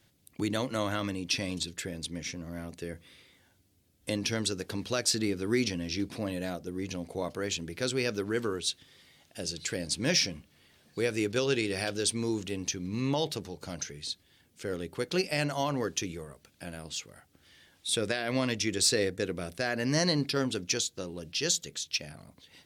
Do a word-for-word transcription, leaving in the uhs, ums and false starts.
We don't know how many chains of transmission are out there. In terms of the complexity of the region, as you pointed out, the regional cooperation, because we have the rivers as a transmission, we have the ability to have this moved into multiple countries fairly quickly and onward to Europe and elsewhere. So that I wanted you to say a bit about that. And then in terms of just the logistics channel,